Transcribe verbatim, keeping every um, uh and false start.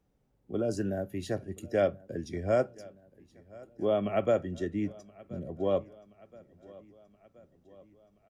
ولا زلنا في شرح كتاب الجهاد، ومع باب جديد من أبواب